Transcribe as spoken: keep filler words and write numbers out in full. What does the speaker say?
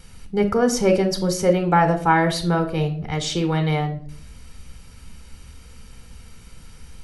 Nicholas Higgins was sitting by the fire smoking as she went in.